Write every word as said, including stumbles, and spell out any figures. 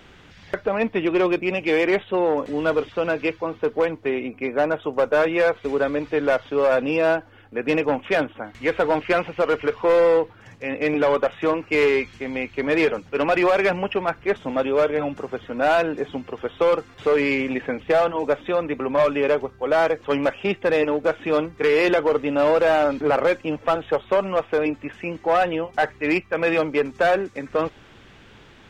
Exactamente, yo creo que tiene que ver eso, una persona que es consecuente y que gana sus batallas, seguramente la ciudadanía le tiene confianza, y esa confianza se reflejó en, en la votación que, que, me, que me dieron. Pero Mario Vargas es mucho más que eso. Mario Vargas es un profesional, es un profesor, soy licenciado en educación, diplomado en liderazgo escolar, soy magíster en educación, creé la coordinadora, la Red Infancia Osorno hace veinticinco años, activista medioambiental, entonces